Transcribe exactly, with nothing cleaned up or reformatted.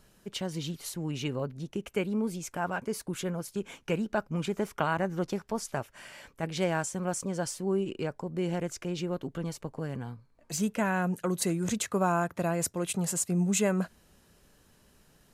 Čas žít svůj život, díky kterému získáváte zkušenosti, který pak můžete vkládat do těch postav. Takže já jsem vlastně za svůj jakoby herecký život úplně spokojená. Říká Lucie Juřičková, která je společně se svým mužem